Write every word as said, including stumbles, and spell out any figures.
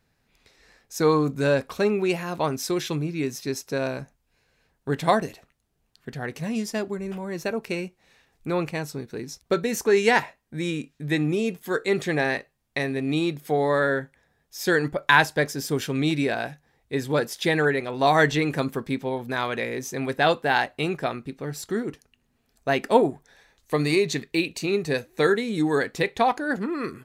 So the cling we have on social media is just uh, retarded. Retarded. Can I use that word anymore? Is that okay? No one cancel me, please. But basically, yeah, the the need for internet and the need for certain aspects of social media is what's generating a large income for people nowadays. And without that income, people are screwed. Like, oh, from the age of eighteen to thirty, you were a TikToker? Hmm.